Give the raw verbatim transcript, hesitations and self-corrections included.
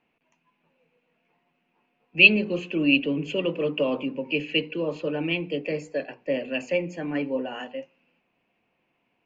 Venne costruito un solo prototipo che effettuò solamente test a terra senza mai volare.